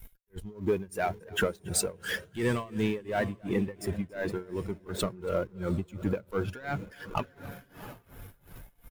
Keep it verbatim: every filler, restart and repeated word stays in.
There's more goodness out there, trust me. So get in on the the I D P index if you guys are looking for something to, you know, get you through that first draft. I'm